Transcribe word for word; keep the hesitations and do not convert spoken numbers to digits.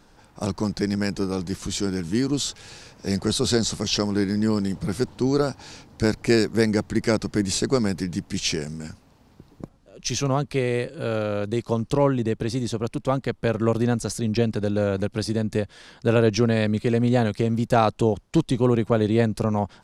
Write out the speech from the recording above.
al contenimento della diffusione del virus e in questo senso facciamo le riunioni in prefettura perché venga applicato pedissequamente il D P C M. Ci sono anche eh, dei controlli dei presidi, soprattutto anche per l'ordinanza stringente del, del Presidente della Regione Michele Emiliano, che ha invitato tutti coloro i quali rientrano